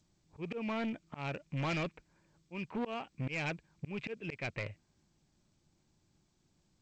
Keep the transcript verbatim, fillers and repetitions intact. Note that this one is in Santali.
ᱦᱩᱫᱟᱹᱢᱟᱱ ᱟᱨ ᱢᱟᱱᱚᱛ ᱩᱱᱠᱩᱣᱟᱜ ᱢᱮᱭᱟᱫ ᱢᱩᱪᱟᱹᱫ ᱞᱮᱠᱟᱛᱮ